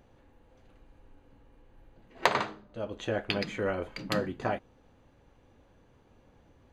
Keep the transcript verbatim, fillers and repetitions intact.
Double check and make sure I've already tightened.